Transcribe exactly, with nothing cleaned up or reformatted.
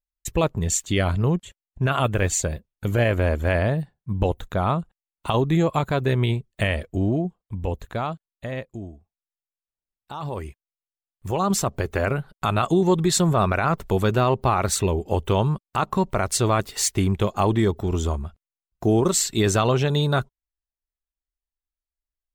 splatne stiahnuť na adrese w w w bodka audioakademy bodka e u bodka e u. Ahoj, volám sa Peter a na úvod by som vám rád povedal pár slov o tom, ako pracovať s týmto audiokurzom. Kurz je založený na